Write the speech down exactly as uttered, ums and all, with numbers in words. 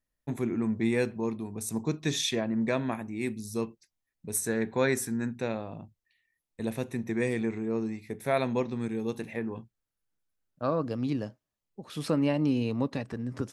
في الأولمبياد برضو، بس ما كنتش يعني مجمع دي ايه بالظبط. بس كويس ان انت لفت انتباهي للرياضة دي، كانت فعلا برضو من الرياضات الحلوة. اه جميلة، وخصوصا يعني متعة ان انت